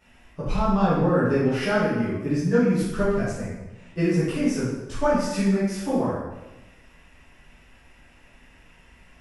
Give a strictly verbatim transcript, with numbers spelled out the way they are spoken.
Upon my word, they will shout at you. It is no use protesting. It is a case of twice two makes four.